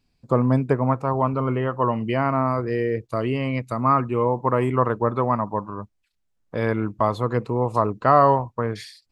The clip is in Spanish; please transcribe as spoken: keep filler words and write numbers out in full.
Actualmente, ¿cómo está jugando en la Liga Colombiana? Eh, ¿está bien? ¿Está mal? Yo por ahí lo recuerdo, bueno, por el paso que tuvo Falcao, pues